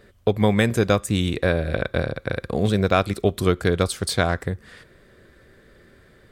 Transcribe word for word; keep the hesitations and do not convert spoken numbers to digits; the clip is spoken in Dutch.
Op momenten dat hij uh, uh, ons inderdaad liet opdrukken, dat soort zaken.